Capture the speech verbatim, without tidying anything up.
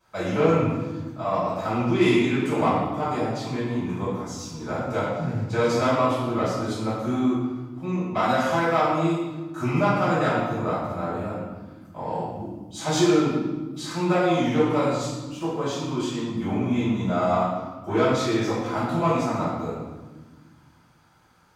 이런 어, 당부의 얘기를 좀 완곡하게 한 측면이 있는 것 같습니다. 그러니까 음. 제가 지난 방송에도 말씀드렸지만 그 만약 하강이 급락하는 양태로 나타나면 어, 사실은 상당히 유력한 수도권 신도시인 용인이나 고양시에서 반토막 이상 났던